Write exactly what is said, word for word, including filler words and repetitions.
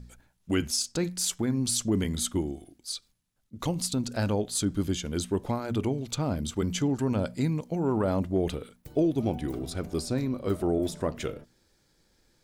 With State Swim swimming schools, constant adult supervision is required at all times when children are in or around water. All the modules have the same overall structure.